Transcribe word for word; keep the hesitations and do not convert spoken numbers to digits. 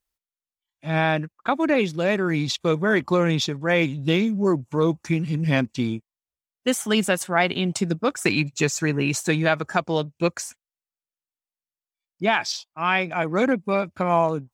And a couple of days later, he spoke very clearly. He said, Ray, they were broken and empty. This leads us right into the books that you've just released. So you have a couple of books. Yes. I, I wrote a book called